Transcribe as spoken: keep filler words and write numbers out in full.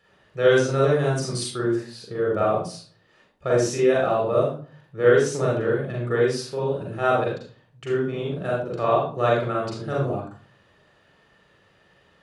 There is another handsome spruce hereabouts, Picea alba, very slender and graceful in habit, drooping at the top like a mountain hemlock.